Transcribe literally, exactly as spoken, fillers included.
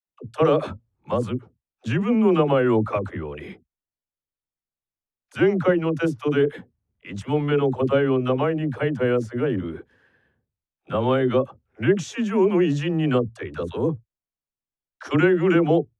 ただ、まず自分の名前を書くように。前回のテストでいち問目の答えを名前に書いたやつがいる。名前が歴史上の偉人になっていたぞ。くれぐれも